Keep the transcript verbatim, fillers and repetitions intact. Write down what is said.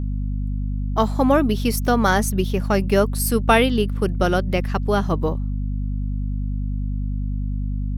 অসমৰ বিশিষ্ট মাছ বিশেষজ্ঞক ছুপাৰী লীগ ফুটবলত দেখা পোৱা হ'ব